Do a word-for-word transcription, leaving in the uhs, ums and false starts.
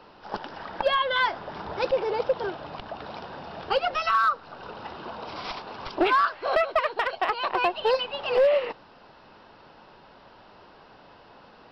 ¡Diablo! ¡Échatelo, échatelo! ¡Échatelo! ¡No! ¡Síguele, síguele!